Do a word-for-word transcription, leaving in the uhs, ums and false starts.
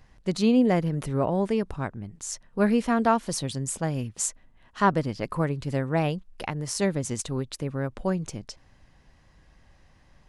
The genie led him through all the apartments, where he found officers and slaves, habited according to their rank and the services to which they were appointed.